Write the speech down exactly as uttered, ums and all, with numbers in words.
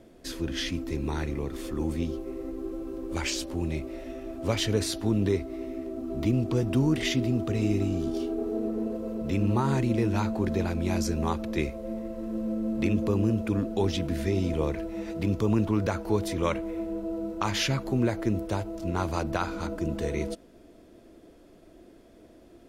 sfârșite marilor fluvii, v-aș spune, v-aș răspunde, din păduri și din prerii, din marile lacuri de la miază noapte, din pământul ojibveilor, din pământul dacoților, așa cum le-a cântat Navadaha cântăreț.